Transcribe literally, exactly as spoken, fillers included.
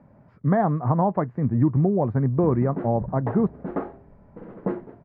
Men han har faktiskt inte gjort mål sedan i början av augusti.